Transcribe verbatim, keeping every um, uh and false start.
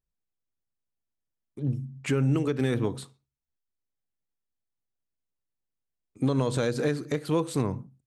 Yo nunca he tenido Xbox. No, no, o sea, es, es- Xbox no.